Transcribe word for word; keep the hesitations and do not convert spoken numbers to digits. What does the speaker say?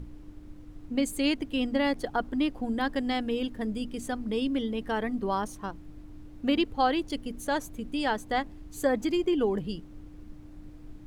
में सेह्त केंदरै च अपने खूनै कन्नै मेल खंदी किसम नेईं मिलने कारण दुआस हा। मेरी फौरी चकित्सा स्थिति आस्तै सर्जरी दी लोड़ ही।